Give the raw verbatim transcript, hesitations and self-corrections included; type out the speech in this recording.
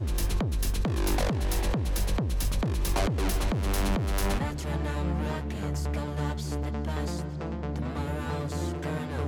Metronome rockets collapse the past. Tomorrow's gonna